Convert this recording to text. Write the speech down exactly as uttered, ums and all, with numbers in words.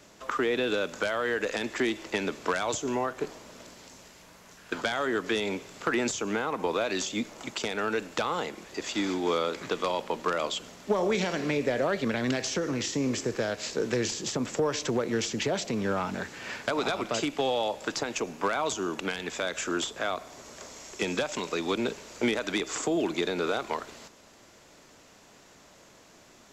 Created a barrier to entry in the browser market. The barrier being pretty insurmountable. That is, you, you can't earn a dime if you uh, develop a browser. Well, we haven't made that argument. I mean, that certainly seems that that's, uh, there's some force to what you're suggesting, Your Honor. That would, that would uh, keep all potential browser manufacturers out indefinitely, wouldn't it? I mean, you have to be a fool to get into that market.